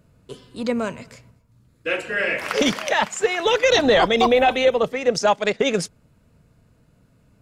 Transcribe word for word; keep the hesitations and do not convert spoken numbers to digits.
Eudaimonic. That's correct. Yeah, see, look at him there. I mean, he may not be able to feed himself, but he can...